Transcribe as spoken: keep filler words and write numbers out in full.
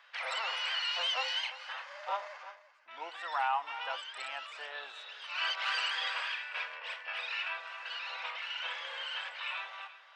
Moves around, does dances.